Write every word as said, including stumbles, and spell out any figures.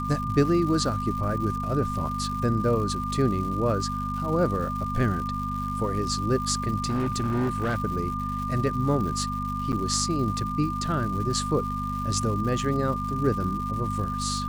That Billy was occupied with other thoughts than those of tuning was, however, apparent, for his lips continued to move rapidly, and at moments he was seen to beat time with his foot, as though measuring out the rhythm of a verse.